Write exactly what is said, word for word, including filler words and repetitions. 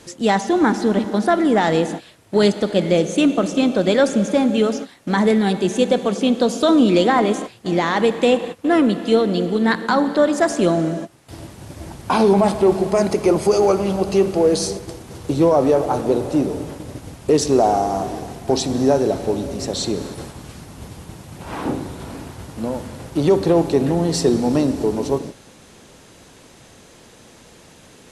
y asuman sus responsabilidades, puesto que del cien por ciento de los incendios, más del noventa y siete por ciento son ilegales y la A B T no emitió ninguna autorización. Algo más preocupante que el fuego al mismo tiempo es, y yo había advertido, es la posibilidad de la politización, ¿no? Y yo creo que no es el momento nosotros